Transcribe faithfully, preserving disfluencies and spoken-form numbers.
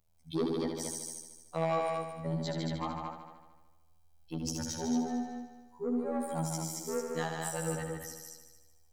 Gifts of Benjamin Park. Illustrationer Julio Francisco González.